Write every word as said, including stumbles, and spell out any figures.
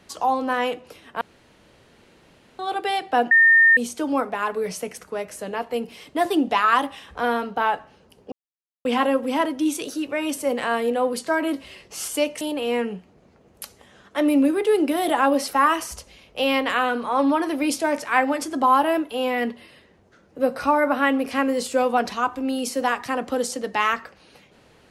all night. Um, a little bit, but we still weren't bad. We were sixth quick, so nothing nothing bad. Um, but we had a we had a decent heat race, and uh, you know, we started sixteen, and I mean, we were doing good. I was fast, and um, on one of the restarts, I went to the bottom, and the car behind me kind of just drove on top of me, so that kind of put us to the back.